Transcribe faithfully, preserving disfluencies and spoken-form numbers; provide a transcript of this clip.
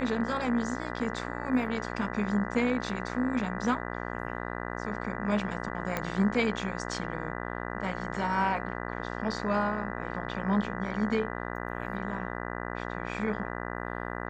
J'aime bien la musique et tout, même les trucs un peu vintage et tout, j'aime bien. Sauf que moi, je m'attendais à du vintage, euh, style euh, Dalida, Claude François, éventuellement Johnny Hallyday. Mais là, je te jure,